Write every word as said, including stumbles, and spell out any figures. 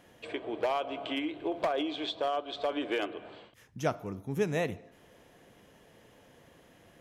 Dificuldade que o país, o Estado, está vivendo. De acordo com Venere,